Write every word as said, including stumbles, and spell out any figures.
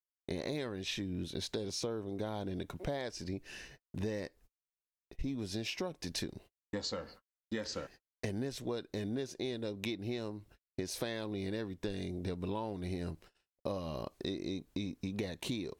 in Aaron's shoes instead of serving God in the capacity that he was instructed to. Yes, sir. Yes, sir. And this what and this ended up getting him, his family, and everything that belonged to him. Uh, it, it, he got killed.